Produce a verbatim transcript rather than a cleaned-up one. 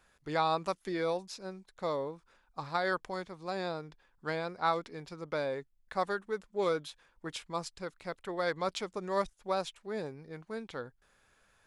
Beyond the fields and cove, a higher point of land ran out into the bay, covered with woods which must have kept away much of the northwest wind in winter.